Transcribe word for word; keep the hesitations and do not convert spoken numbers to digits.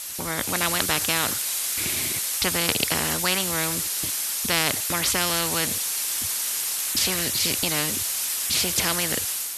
when I went back out to the uh, waiting room, that Marcella would, she would, she, you know, she'd tell me that